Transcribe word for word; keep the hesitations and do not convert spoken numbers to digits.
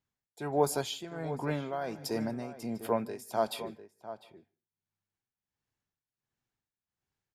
There was a shimmering green light emanating from the statue.